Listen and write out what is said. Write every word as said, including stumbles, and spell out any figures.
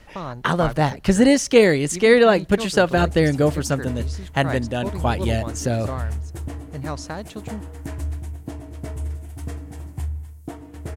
I love that because it is scary. It's scary to like put yourself out there and go for something that hadn't been done quite yet. So, and how sad children